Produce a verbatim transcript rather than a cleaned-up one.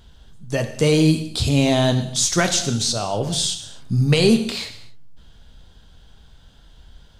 that they can stretch themselves, make